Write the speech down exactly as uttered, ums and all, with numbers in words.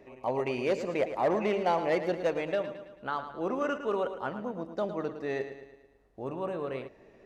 அவருடைய இயேசுனுடைய அருளில் நாம் நிலைத்திருக்க வேண்டும். நாம் ஒருவருக்கு ஒருவர் அன்பு முத்தம் கொடுத்து ஒருவரை ஒரே